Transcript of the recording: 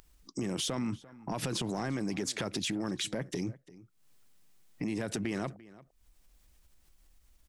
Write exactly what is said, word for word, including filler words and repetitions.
you know, some offensive lineman that gets cut that you weren't expecting, and you'd have to be an up.